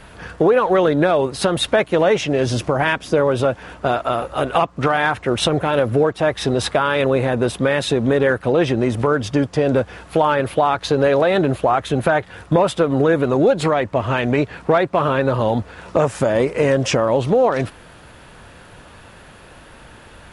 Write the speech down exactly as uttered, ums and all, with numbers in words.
We don't really know. Some speculation is, is perhaps there was a, a, a an updraft or some kind of vortex in the sky, and we had this massive mid-air collision. These birds do tend to fly in flocks, and they land in flocks. In fact, most of them live in the woods right behind me, right behind the home of Faye and Charles Moore.